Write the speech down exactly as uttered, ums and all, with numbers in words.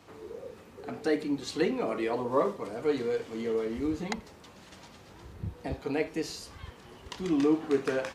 and taking the sling or the other rope, whatever you, you are using, and connect this to the loop with the